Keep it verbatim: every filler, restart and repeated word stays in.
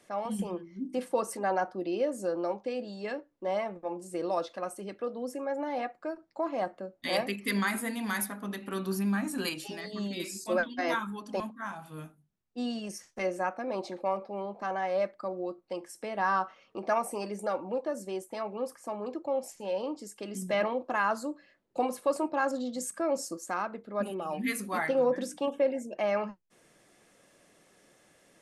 Então, assim, Uhum. se fosse na natureza, não teria, né? Vamos dizer, lógico que elas se reproduzem, mas na época correta, É, né? tem que ter mais animais para poder produzir mais leite, né? Porque Isso, enquanto um é. cava, o outro não cava. Isso, exatamente. Enquanto um tá na época, o outro tem que esperar. Então, assim, eles não. Muitas vezes tem alguns que são muito conscientes que eles Uhum. esperam um prazo, como se fosse um prazo de descanso, sabe, para o Um animal. E tem resguardo, né? outros que, infelizmente, é um